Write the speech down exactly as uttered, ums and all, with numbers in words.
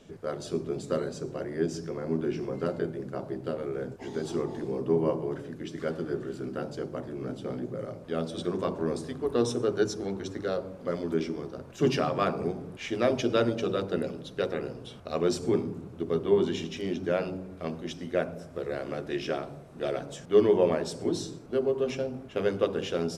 Dar sunt în stare să pariez că mai mult de jumătate din capitalele județelor din Moldova vor fi câștigate de reprezentanții Partidului Național Liberal. Eu am spus că nu fac pronosticuri, dar o să vedeți că vom câștiga mai mult de jumătate. Suceava, nu? Și n-am cedat niciodată Neamț, Piatra Neamț. A vă spun, după douăzeci și cinci de ani am câștigat, părerea mea, deja Galațiu. De unul v-am mai spus, de Botoșani, și avem toată șansa